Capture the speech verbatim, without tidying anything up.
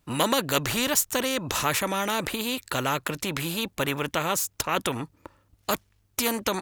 मम गभीरस्तरे भाषमाणाभिः कलाकृतिभिः परिवृतः स्थातुम् अत्यन्तम्